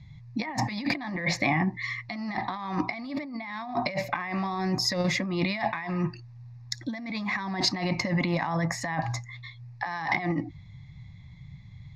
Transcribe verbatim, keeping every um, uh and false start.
Yes, but you can understand. And um and even now, if I'm on social media, I'm limiting how much negativity I'll accept, uh, and